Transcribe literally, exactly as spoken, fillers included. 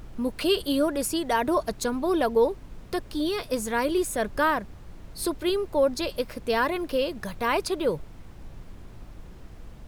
मूंखे इहो ॾिसी ॾाढो अचंभो लॻो त कीअं इज़राइली सरकार सुप्रीम कोर्ट जे इख़्तियारनि खे घटाए छॾियो।